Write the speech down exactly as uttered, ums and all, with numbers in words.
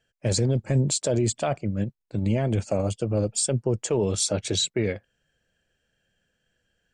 As independent studies document, the Neanderthals developed simple tools such as spear.